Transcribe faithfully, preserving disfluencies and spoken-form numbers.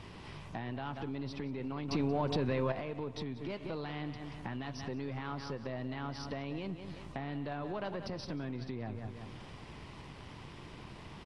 And after ministering the anointing water, they were able to get the land, and that's the new house that they're now staying in. And uh, what other testimonies do you have?